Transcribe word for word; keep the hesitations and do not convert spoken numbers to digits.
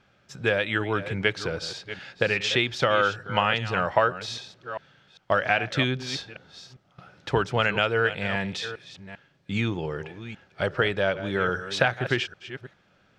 that your word convicts us, that it shapes our minds and our hearts, our attitudes towards one another and you, Lord. I pray that we are sacrificial